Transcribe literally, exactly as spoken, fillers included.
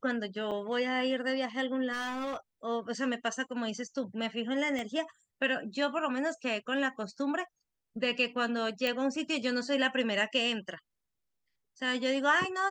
cuando yo voy a ir de viaje a algún lado, o, o sea, me pasa como dices tú, me fijo en la energía, pero yo por lo menos quedé con la costumbre de que cuando llego a un sitio yo no soy la primera que entra. O sea, yo digo, ay, no,